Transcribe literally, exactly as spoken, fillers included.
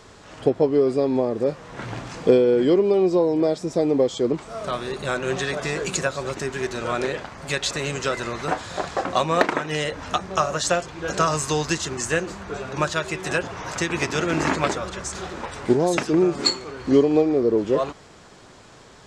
Topa bir özlem vardı. Ee, yorumlarınızı alalım. Ersin, senle başlayalım. Tabii yani öncelikle iki takımda tebrik ediyorum. Hani gerçekten iyi mücadele oldu. Ama hani arkadaşlar daha hızlı olduğu için bizden maçı hak ettiler. Tebrik ediyorum. Önümüzdeki maçı alacağız. Burhan, senin yorumların neler olacak?